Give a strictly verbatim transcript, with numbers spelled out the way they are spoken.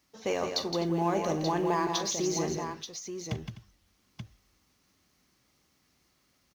failed to win more than one match a season.